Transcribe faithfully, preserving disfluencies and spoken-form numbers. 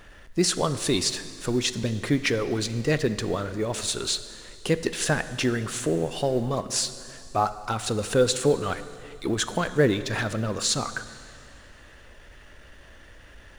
This one feast, for which the Benkucha was indebted to one of the officers, kept it fat during four whole months, but after the first fortnight, it was quite ready to have another suck.